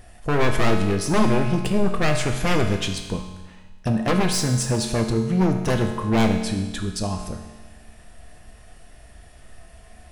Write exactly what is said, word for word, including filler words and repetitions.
Four or five years later, he came across Rafarovich's book, and ever since has felt a real debt of gratitude to its author.